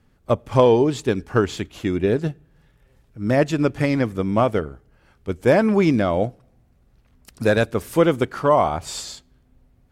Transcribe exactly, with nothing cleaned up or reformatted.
opposed and persecuted. Imagine the pain of the mother. But then we know that at the foot of the cross,